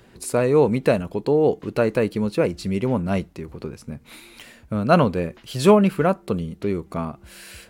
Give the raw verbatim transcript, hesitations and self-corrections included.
伝えようみたいなことを歌いたい気持ちはいちミリもないっていうことですね。なので非常にフラットにというか、